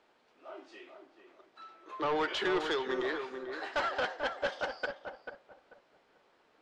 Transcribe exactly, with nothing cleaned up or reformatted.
No, we're two filming you.